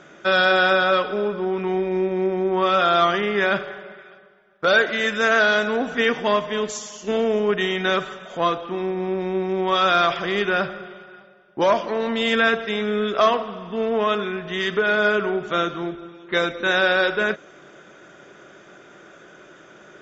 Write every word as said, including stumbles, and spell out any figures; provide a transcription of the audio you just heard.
أذن واعية فإذا نفخ في الصور نفخة واحدة وحملت الأرض والجبال فدكتا دكا